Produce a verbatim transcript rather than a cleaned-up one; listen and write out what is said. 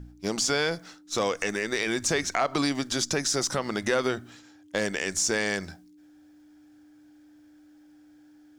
You know what I'm saying? So, and, and, and it takes, I believe it just takes us coming together and, and saying,